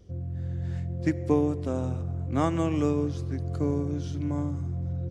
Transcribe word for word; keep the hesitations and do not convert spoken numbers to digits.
τίποτα να είναι όλος δικός μας.